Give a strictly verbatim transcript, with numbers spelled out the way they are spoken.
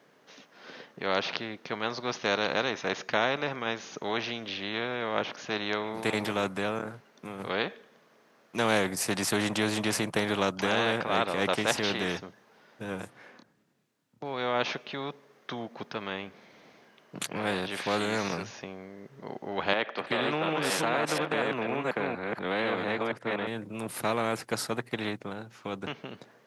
Eu acho que que eu menos gostei era, era isso, a Skyler, mas hoje em dia eu acho que seria o... Entende o lado dela. Hum. Oi? Não, é, você disse hoje em dia, hoje em dia você entende o lado dela, é, claro, é, é tá quem se odeia. É. Pô, eu acho que o Tuco também. É, é difícil, foda, né, mano? Assim, o, o Hector ele não, não sai do Budeano nunca, cara. O Hector também não fala nada, fica só daquele jeito lá, foda.